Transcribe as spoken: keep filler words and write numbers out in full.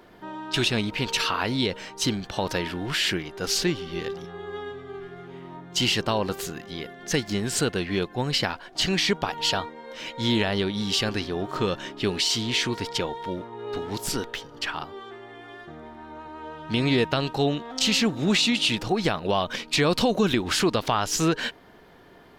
就像一片茶叶浸泡在如水的岁月里。即使到了子夜，在银色的月光下，青石板上依然有异乡的游客用稀疏的脚步独自品尝。明月当空，其实无需举头仰望，只要透过柳树的发丝，